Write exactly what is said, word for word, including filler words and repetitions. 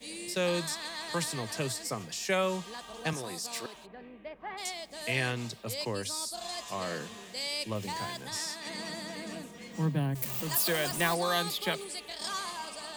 episodes, personal toasts on the show, Emily's drink, and, of course, our loving kindness. We're back. Let's do it. Now we're on chapter...